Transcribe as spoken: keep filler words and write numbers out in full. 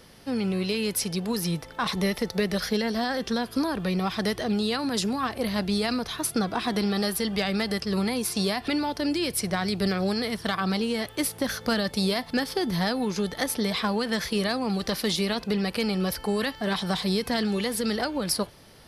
من ولاية سيدي بوزيد. أحداث تبادر خلالها إطلاق نار بين وحدات أمنية ومجموعة إرهابية متحصنة بأحد المنازل بعمادة اللونيسية من معتمدية سيد علي بن عون إثر عملية استخباراتية مفادها وجود أسلحة وذخيرة ومتفجرات بالمكان المذكور. راح ضحيتها الملازم الأول سوق